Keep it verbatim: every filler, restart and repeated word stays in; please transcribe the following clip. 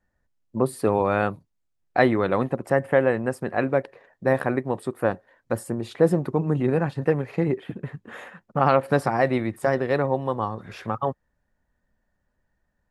بص هو ايوه، لو انت بتساعد فعلا الناس من قلبك ده هيخليك مبسوط فعلا، بس مش لازم تكون مليونير عشان تعمل خير. انا اعرف ناس عادي بتساعد غيرها هم مع... مش معاهم.